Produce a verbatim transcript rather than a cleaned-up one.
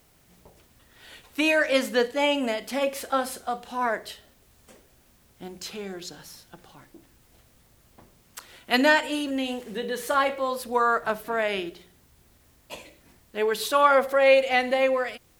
Fear is the thing that takes us apart and tears us apart. And that evening, the disciples were afraid. They were sore afraid, and they were